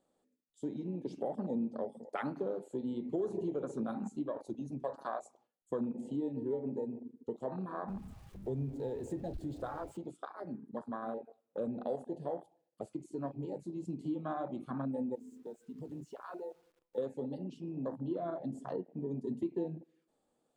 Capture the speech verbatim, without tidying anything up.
zu Ihnen gesprochen und auch danke für die positive Resonanz, die wir auch zu diesem Podcast von vielen Hörenden bekommen haben. Und äh, es sind natürlich da viele Fragen nochmal ähm, aufgetaucht. Was gibt es denn noch mehr zu diesem Thema? Wie kann man denn das, das, die Potenziale äh, von Menschen noch mehr entfalten und entwickeln?